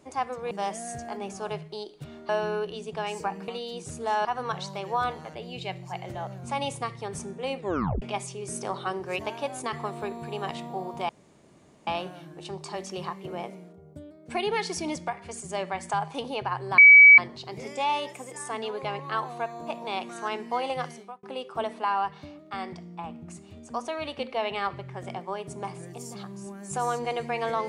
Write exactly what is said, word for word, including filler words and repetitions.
to have a breakfast and they sort of eat slow, easygoing broccoli, slow, however much they want, but they usually have quite a lot. Sunny's snacking on some blueberries. I guess who's still hungry. The kids snack on fruit pretty much all day, which I'm totally happy with. Pretty much as soon as breakfast is over, I start thinking about lunch. And today, because it's sunny, we're going out for a picnic, so I'm boiling up some broccoli, cauliflower, and eggs. It's also really good going out because it avoids mess in the house. So I'm going to bring along